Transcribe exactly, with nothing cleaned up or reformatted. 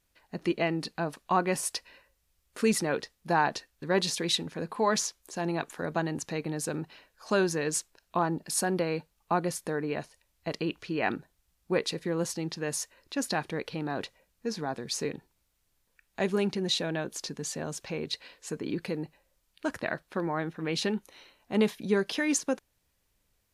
at the end of August. Please note that the registration for the course, signing up for Abundance Paganism, closes on Sunday, August thirtieth at eight p.m., which, if you're listening to this just after it came out, is rather soon. I've linked in the show notes to the sales page so that you can look there for more information. And if you're curious about